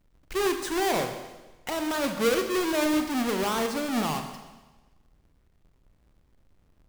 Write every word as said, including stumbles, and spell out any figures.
P twelve. Am I greatly lower than your eyes or not?